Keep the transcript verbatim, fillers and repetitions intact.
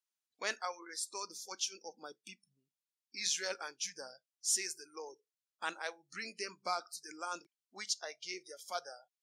when I will restore the fortune of my people, Israel and Judah, says the Lord, and I will bring them back to the land which I gave their father